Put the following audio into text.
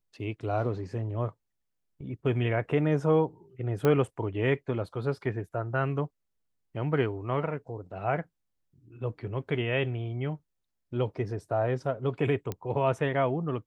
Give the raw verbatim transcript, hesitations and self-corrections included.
Sí, claro, sí, señor. Y pues mira que en eso, en eso de los proyectos, las cosas que se están dando, y, hombre, uno recordar lo que uno quería de niño, lo que se está, desa- lo que le tocó hacer a uno, lo